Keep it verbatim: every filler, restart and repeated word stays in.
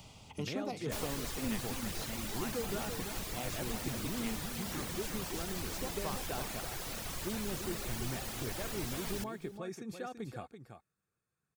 Ensure that your phone is connected to the same legal documents as everything you can to keep your business running with Stepbox dot com. Seamlessly connect with every major marketplace and shopping cart.